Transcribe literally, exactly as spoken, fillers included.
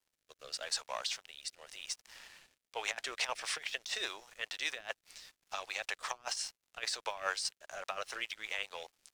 with those isobars from the east-northeast. But we have to account for friction too, and to do that, uh, we have to cross isobars at about a thirty degree angle